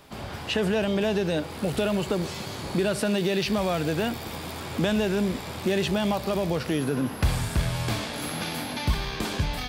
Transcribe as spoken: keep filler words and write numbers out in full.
Şeflerim bile dedi, Muhterem Usta biraz sende gelişme var dedi. Ben de dedim, gelişmeye matkaba borçluyuz dedim.